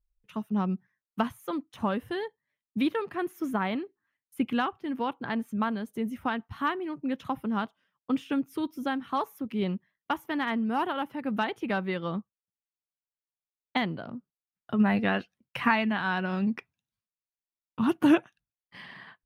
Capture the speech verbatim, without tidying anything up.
getroffen haben. Was zum Teufel? Wie dumm kannst du sein? Sie glaubt den Worten eines Mannes, den sie vor ein paar Minuten getroffen hat, und stimmt zu, zu seinem Haus zu gehen. Was, wenn er ein Mörder oder Vergewaltiger wäre? Ende. Oh mein Gott, keine Ahnung. What the?